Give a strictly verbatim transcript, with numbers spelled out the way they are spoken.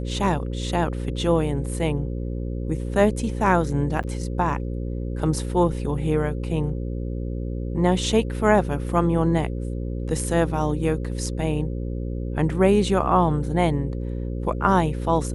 Shout, shout for joy and sing. With thirty thousand at his back comes forth your hero king. Now shake forever from your necks the servile yoke of Spain, and raise your arms and end, for I, false